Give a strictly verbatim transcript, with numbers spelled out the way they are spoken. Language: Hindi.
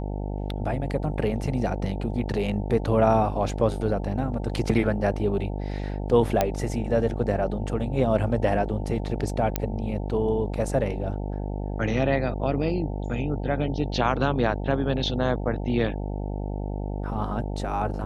भाई मैं कहता हूँ ट्रेन से नहीं जाते हैं, क्योंकि ट्रेन पे थोड़ा हौश पौश हो जाता है ना, मतलब खिचड़ी बन जाती है पूरी। तो फ्लाइट से सीधा तेरे को देहरादून छोड़ेंगे, और हमें देहरादून से ही ट्रिप स्टार्ट करनी है, तो कैसा रहेगा? बढ़िया रहेगा। और भाई वहीं उत्तराखंड से चार धाम यात्रा भी मैंने सुना है पड़ती है। हाँ हाँ, चार